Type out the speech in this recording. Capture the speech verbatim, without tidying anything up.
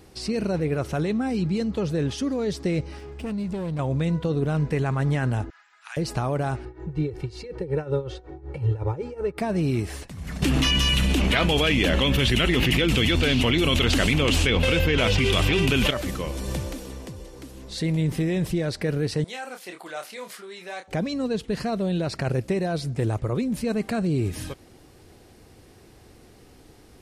Sierra de Grazalema y vientos del suroeste que han ido en aumento durante la mañana. A esta hora, diecisiete grados en la Bahía de Cádiz. Camo Bahía, concesionario oficial Toyota en Polígono Tres Caminos, te ofrece la situación del tráfico. Sin incidencias que reseñar, circulación fluida, camino despejado en las carreteras de la provincia de Cádiz.